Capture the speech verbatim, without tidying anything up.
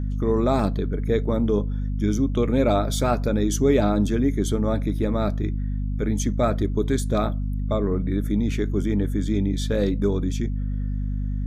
crollate, perché quando Gesù tornerà, Satana e i suoi angeli, che sono anche chiamati principati e potestà, Paolo li definisce così in Efesini sei dodici,